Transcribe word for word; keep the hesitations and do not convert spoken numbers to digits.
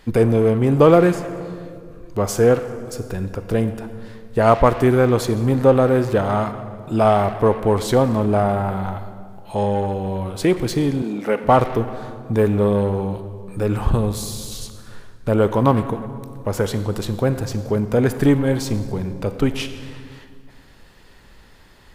treinta y nueve mil dólares va a ser setenta treinta. Ya a partir de los cien mil dólares ya la proporción o la o sí pues sí el reparto de lo de los de lo económico va a ser cincuenta cincuenta, cincuenta el streamer, cincuenta Twitch.